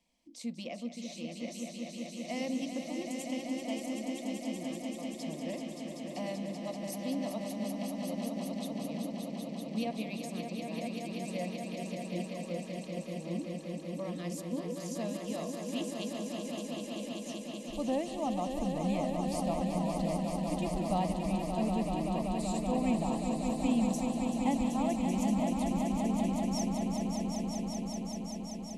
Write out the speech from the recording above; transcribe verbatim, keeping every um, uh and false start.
to be able to share this. Um, the performance is taking place on the twenty-ninth of October. Um, what was doing the optimist we are very excited about it. It is for a high school, so yeah, please. For those who are not familiar with Star Theatre, could you provide a brief overview of the storyline, themes, and how it resonates with